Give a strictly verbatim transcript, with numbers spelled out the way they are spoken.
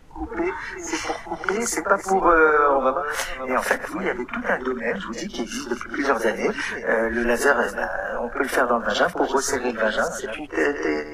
couper, c'est pour couper, c'est pas pour... Euh, on va voir. Et en fait, oui, il y avait tout un domaine, je vous dis, qui existe depuis plusieurs années. Euh, le laser, eh ben, on peut le faire dans le vagin pour resserrer le vagin. C'est une